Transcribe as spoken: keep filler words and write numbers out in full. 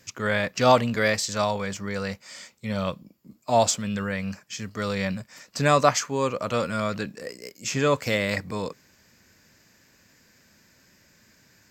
It's great. Jordynne Grace is always really, you know, awesome in the ring. She's brilliant. Tenille Dashwood, I don't know, that she's okay, but